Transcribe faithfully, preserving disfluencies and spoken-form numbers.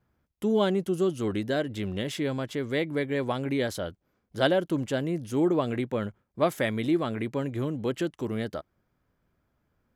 तूं आनी तुजो जोडीदार जिम्नॅशियमाचे वेगवेगळे वांगडी आसात, जाल्यार तुमच्यांनी जोड वांगडीपण, वा फॅमिली वांगडीपण घेवन बचत करूं येता.